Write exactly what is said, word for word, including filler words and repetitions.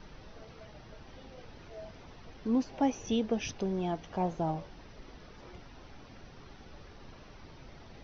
Ну, спасибо, что не отказал.